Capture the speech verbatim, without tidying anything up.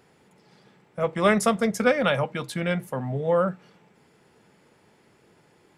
I hope you learned something today, and I hope you'll tune in for more